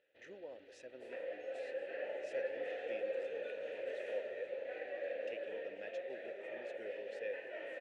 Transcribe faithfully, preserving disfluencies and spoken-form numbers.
Drew on the seven leaf boots, settled the invisible cap on his forehead, taking the magical whip from his girdle, said,